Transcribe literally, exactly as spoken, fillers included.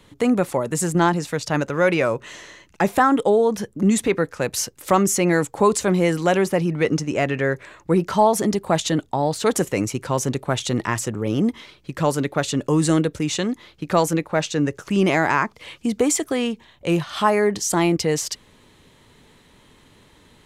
thing before. This is not his first time at the rodeo. I found old newspaper clips from Singer, quotes from his letters that he'd written to the editor, where he calls into question all sorts of things. He calls into question acid rain. He calls into question ozone depletion. He calls into question the Clean Air Act. He's basically a hired scientist.